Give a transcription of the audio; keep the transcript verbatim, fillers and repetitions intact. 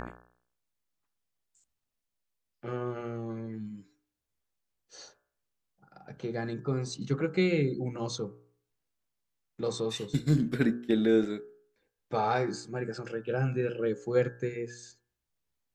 Um, que ganen con... Yo creo que un oso. Los osos. ¿Por qué el oso? Pa, es, marica, son re grandes, re fuertes.